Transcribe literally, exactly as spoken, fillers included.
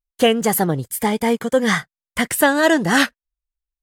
賢者様に伝えたいことがたくさんあるんだ。